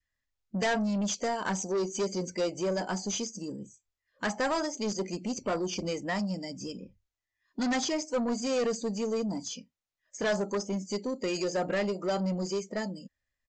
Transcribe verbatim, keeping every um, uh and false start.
Давняя мечта освоить сестринское дело осуществилась. Оставалось лишь закрепить полученные знания на деле. Но начальство музея рассудило иначе. Сразу после института ее забрали в главный музей страны.